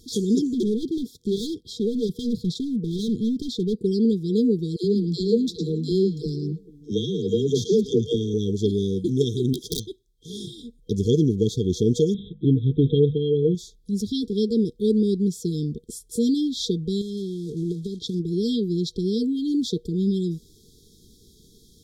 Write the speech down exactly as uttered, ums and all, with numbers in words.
שבאמת בדמות מפתיעה שיעור יפה וחשוב בעולם אינקה שבו כולם לבנים ובעלים לבנים שתגלגל גם. וואו, אבל זה חלק כל פעם העולם של דמיה אינקה. את זוכרת המפגש הראשון שלך? אם חכים כמה פעם הראש? אני זוכרת רגע מאוד מאוד מסוים. סצנה שבה הוא לבד שם ביער ויש את היעגמלים שקמים עליו